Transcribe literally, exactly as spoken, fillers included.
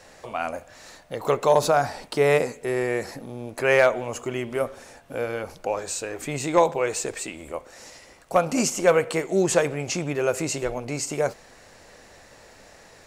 male. È qualcosa che eh, crea uno squilibrio, eh, può essere fisico, può essere psichico. Quantistica perché usa i principi della fisica quantistica.